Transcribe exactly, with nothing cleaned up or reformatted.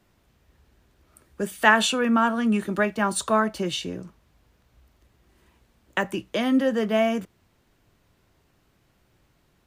With fascial remodeling, you can break down scar tissue. At the end of the day,